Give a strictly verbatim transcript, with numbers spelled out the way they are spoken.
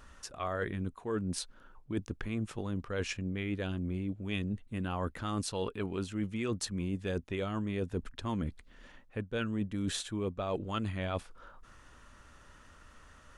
are in accordance with the painful impression made on me when, in our council, it was revealed to me that the Army of the Potomac had been reduced to about one half